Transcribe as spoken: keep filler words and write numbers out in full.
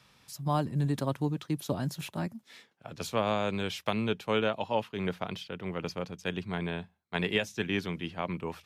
mal in den Literaturbetrieb so einzusteigen? Ja, das war eine spannende, tolle, auch aufregende Veranstaltung, weil das war tatsächlich meine, meine erste Lesung, die ich haben durfte.